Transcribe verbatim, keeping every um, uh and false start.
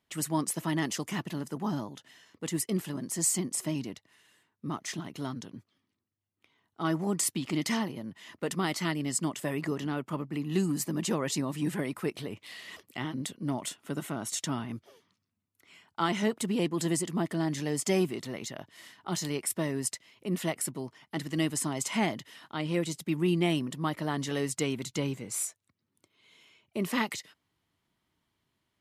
which was once the financial capital of the world, but whose influence has since faded, much like London. I would speak in Italian, but my Italian is not very good, and I would probably lose the majority of you very quickly, and not for the first time. I hope to be able to visit Michelangelo's David later. Utterly exposed, inflexible, and with an oversized head, I hear it is to be renamed Michelangelo's David Davis. In fact,